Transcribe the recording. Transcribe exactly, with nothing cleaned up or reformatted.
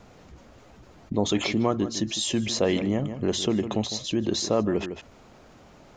Dans ce climat de type subsahélien, le sol est constitué de sable fin.